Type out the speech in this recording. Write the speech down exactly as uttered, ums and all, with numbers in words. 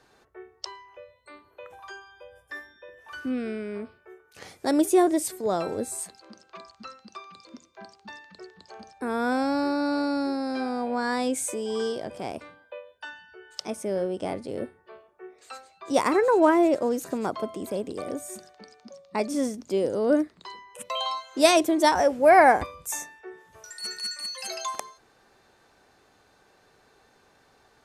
Hmm. Let me see how this flows. Oh, I see. Okay. I see what we gotta do. Yeah, I don't know why I always come up with these ideas. I just do. Yay, it turns out it worked.